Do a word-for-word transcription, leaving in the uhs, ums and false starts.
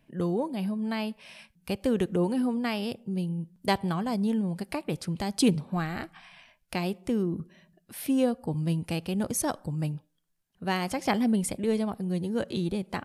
đố ngày hôm nay. Cái từ được đố ngày hôm nay ấy, mình đặt nó là như là một cái cách để chúng ta chuyển hóa cái từ fear của mình, cái, cái nỗi sợ của mình. Và chắc chắn là mình sẽ đưa cho mọi người những gợi ý để tạo